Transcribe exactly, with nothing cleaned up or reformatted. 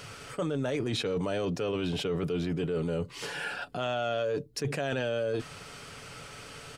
from The Nightly Show, my old television show, for those of you that don't know, uh, to kind of